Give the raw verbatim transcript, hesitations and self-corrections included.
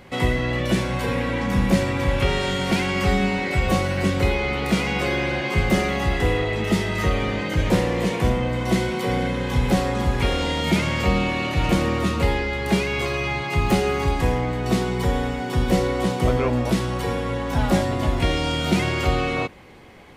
Pag-room mo?